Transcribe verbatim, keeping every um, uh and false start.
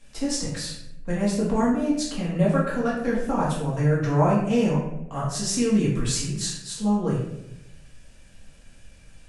Statistics. But as the barmaids can never collect their thoughts while they are drawing ale, Aunt Cecilia proceeds slowly.